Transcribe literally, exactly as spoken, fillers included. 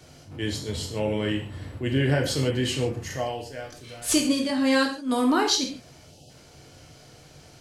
business normally. We do have some additional patrols out today. Sydney'de hayatın normal şekilde